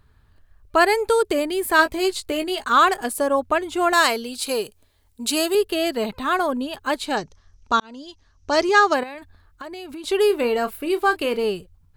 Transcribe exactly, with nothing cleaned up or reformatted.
પરંતુ તેની સાથે જ તેની આડઅસરો પણ જોડાયેલી છે, જેવી કે રહેઠાણોની અછત, પાણી, પર્યાવરણ અને વીજળી વેડફવી વગેરે.